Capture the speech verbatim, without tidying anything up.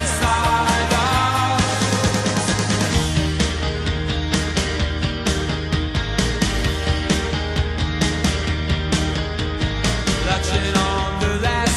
Touching on